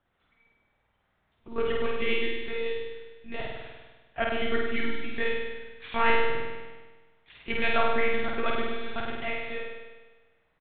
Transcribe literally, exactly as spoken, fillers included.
Look at what David said next. After he refused, he said, fine. Even as outrageous, I feel like this is just like an exit.